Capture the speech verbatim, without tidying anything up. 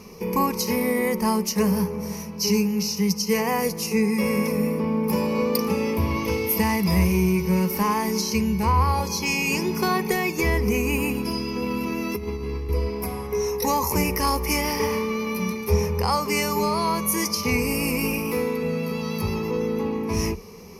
不知道这竟是结局。在每个繁星抛弃银河的夜里，我会告别告别我自己。